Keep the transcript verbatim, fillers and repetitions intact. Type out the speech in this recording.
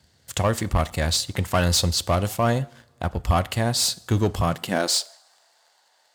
Photography Podcast. You can find us on Spotify, Apple Podcasts, Google Podcasts,